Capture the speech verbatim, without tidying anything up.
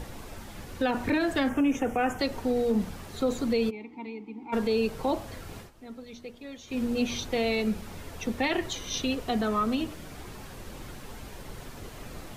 La prânz mi-am pus niște paste cu sosul de ieri, care e din ardei copt. Mi-am pus niște kill și niște ciuperci și edamame.